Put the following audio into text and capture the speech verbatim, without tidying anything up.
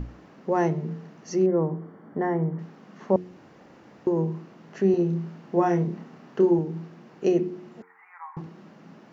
one zero nine four two three one two eight